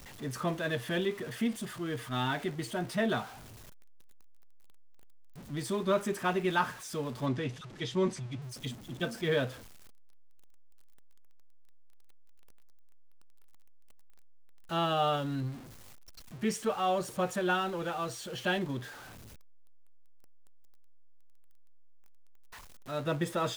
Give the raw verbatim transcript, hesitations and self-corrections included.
Jetzt kommt eine völlig viel zu frühe Frage. Bist du ein Teller? Wieso? Du hast jetzt gerade gelacht so drunter. Ich habe geschmunzelt. Ich, ich habe es gehört. Ähm, bist du aus Porzellan oder aus Steingut? Äh, dann bist du aus